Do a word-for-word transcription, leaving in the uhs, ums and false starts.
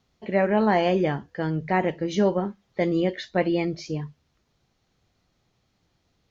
creure-la a ella, que, encara que jove, tenia experiència.